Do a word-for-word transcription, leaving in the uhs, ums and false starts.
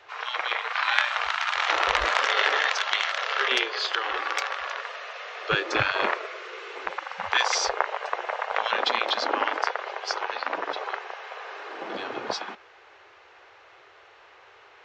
It ends up being pretty strong. But uh, this, I want to change as well to size if you want. Yeah, let me see.